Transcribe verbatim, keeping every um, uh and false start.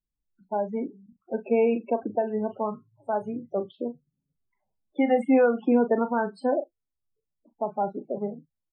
Fácil. Ok, capital de Japón. Fácil, Tokio. ¿Quién escribió El Quijote de la Mancha? Está fácil también.